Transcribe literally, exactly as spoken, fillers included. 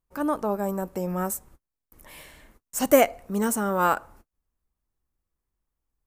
他の動画になっています。さて、皆さんは